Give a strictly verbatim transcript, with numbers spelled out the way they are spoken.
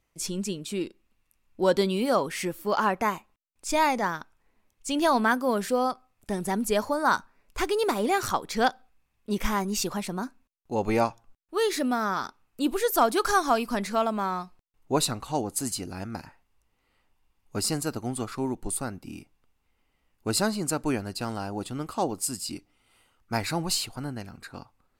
情景剧，我的女友是富二代。亲爱的，今天我妈跟我说，等咱们结婚了，她给你买一辆好车。你看你喜欢什么？我不要。为什么？你不是早就看好一款车了吗？我想靠我自己来买。我现在的工作收入不算低，我相信在不远的将来，我就能靠我自己买上我喜欢的那辆车。